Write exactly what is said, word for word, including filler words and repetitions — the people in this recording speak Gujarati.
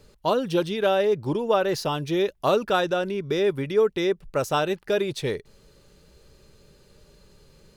અલ જઝીરાએ ગુરુવારે સાંજે અલ કાયદાની બે વીડિયો ટેપ પ્રસારિત કરી છે.